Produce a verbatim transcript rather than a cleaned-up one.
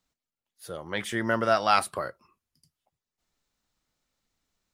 So make sure you remember that last part.